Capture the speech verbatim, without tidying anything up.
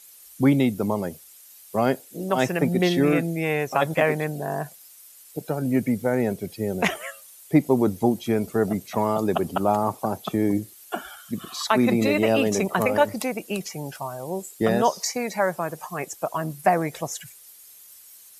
We need the money, right? Not I in a million years I'm going in there. But darling, you'd be very entertaining. People would vote you in for every trial. They would laugh at you. I could do the eating. I think I could do the eating trials. Yes. I'm not too terrified of heights, but I'm very claustrophobic.